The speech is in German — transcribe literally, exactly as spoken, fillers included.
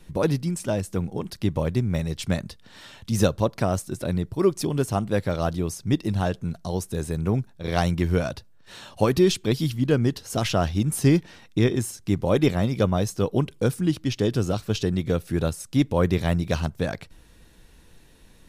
Gebäudedienstleistung und Gebäudemanagement. Dieser Podcast ist eine Produktion des Handwerkerradios mit Inhalten aus der Sendung Reingehört. Heute spreche ich wieder mit Sascha Hinze. Er ist Gebäudereinigermeister und öffentlich bestellter Sachverständiger für das Gebäudereinigerhandwerk.